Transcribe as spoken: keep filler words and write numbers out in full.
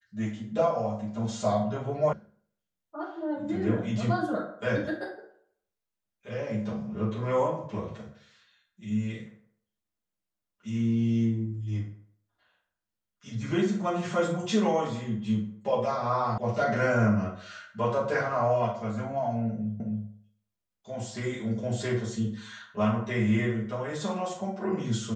da equipe da horta, então sábado eu vou molhar. Ah, Entendeu? maravilha, E de arrasou. é, é, então, eu também eu amo planta. E, e, e de vez em quando a gente faz mutirões de, de podar árvore, cortar grama, botar terra na horta, fazer uma- um, um conceito, um conceito assim lá no terreiro. Então, esse é o nosso compromisso.